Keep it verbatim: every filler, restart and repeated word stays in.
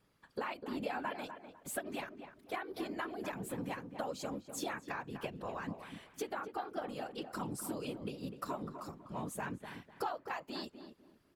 来治疗咱的酸痛，减轻人为讲酸痛，都上正家味健保丸。这段广告里有一空四一二一空空五三，各家己